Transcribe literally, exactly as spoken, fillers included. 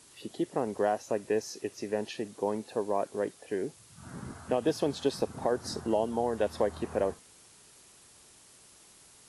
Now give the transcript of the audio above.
If you keep it on grass like this, it's eventually going to rot right through. Now this one's just a parts lawnmower, that's why I keep it out